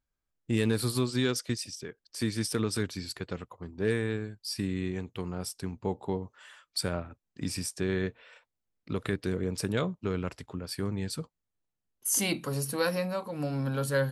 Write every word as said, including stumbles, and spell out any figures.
Y en esos dos días, ¿qué hiciste? ¿Sí hiciste los ejercicios que te recomendé? ¿Sí entonaste un poco? O sea, ¿hiciste lo que te había enseñado? Lo de la articulación y eso. Sí, pues estuve haciendo como los, ej-